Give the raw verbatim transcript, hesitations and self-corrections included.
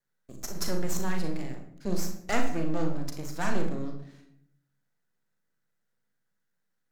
to Miss Nightingale, whose every moment is valuable,